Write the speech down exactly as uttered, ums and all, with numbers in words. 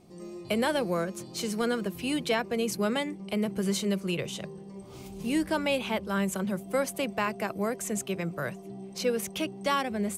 In other words, she's one of the few Japanese women in a position of leadership. Yuka made headlines on her first day back at work since giving birth. She was kicked out of an